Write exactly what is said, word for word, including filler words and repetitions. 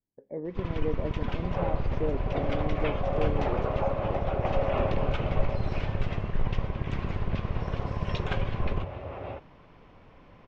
Originated as an in-house joke in Lanza's early days.